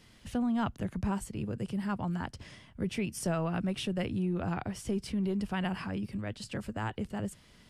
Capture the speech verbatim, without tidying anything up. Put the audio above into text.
filling up their capacity, what they can have on that retreat. So uh, make sure that you uh, stay tuned in to find out how you can register for that if that is